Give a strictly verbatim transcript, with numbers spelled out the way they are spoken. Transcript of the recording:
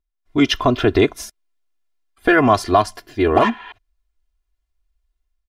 which contradicts Fermat's last theorem.